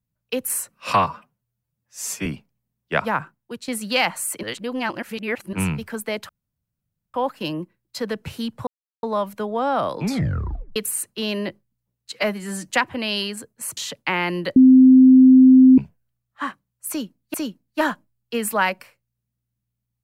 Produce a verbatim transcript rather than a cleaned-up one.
It's ha, si, yeah. Yeah, which is yes, mm. because they're t- talking to the people of the world. Mm. It's in uh, this is Japanese and ha, si, si, yeah is like